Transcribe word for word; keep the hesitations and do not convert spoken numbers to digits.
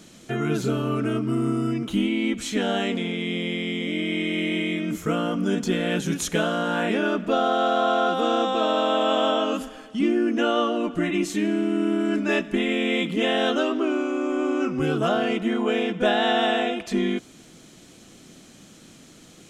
Arizona moon keeps shining from the desert sky above, above. You know pretty soon that big yellow moon will light your way back to